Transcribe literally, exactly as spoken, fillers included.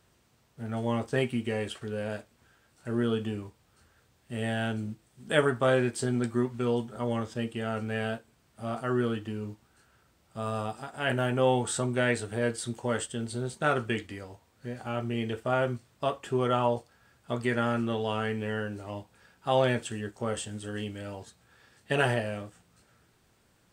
And I want to thank you guys for that. I really do. And everybody that's in the group build, I want to thank you on that. Uh, I really do. Uh, and I know some guys have had some questions, and it's not a big deal. I mean, if I'm up to it, I'll I'll get on the line there and I'll I'll answer your questions or emails, and I have.